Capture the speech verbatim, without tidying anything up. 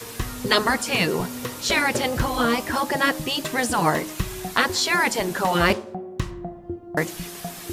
Number two. Sheraton Kauai Coconut Beach Resort. At Sheraton Kauai